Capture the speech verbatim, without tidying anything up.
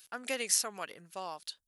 I'm getting somewhat involved.